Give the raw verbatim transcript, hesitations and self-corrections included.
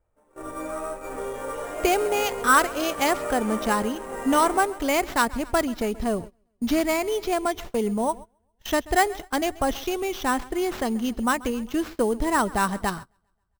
તેમને આર એ એફ કર્મચારી Norman Claire સાથે પરિચય થયો, જે રેની જેમ જ ફિલ્મો, શતરંજ અને પશ્ચિમી શાસ્ત્રીય સંગીત માટે જુસ્સો ધરાવતા હતા.